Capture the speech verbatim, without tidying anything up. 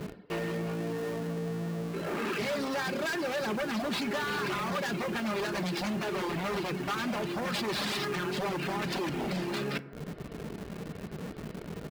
En la radio de la buena música, ahora toca novedades ochenta con el Band of Horses, Casual Party.